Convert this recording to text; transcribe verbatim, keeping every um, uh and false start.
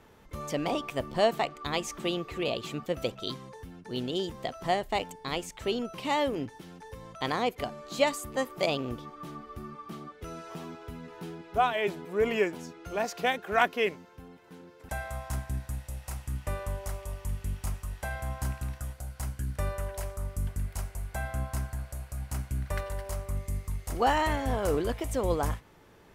To make the perfect ice cream creation for Vicky, we need the perfect ice cream cone. And I've got just the thing. That is brilliant. Let's get cracking. Wow, look at all that